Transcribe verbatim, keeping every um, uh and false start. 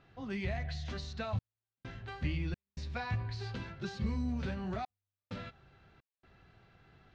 All the extra stuff, feelings, facts, the smooth and rough.